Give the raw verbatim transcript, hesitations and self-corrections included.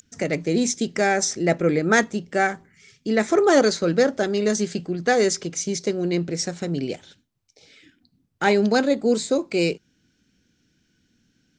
características, la problemática y la forma de resolver también las dificultades que existen en una empresa familiar. Hay un buen recurso que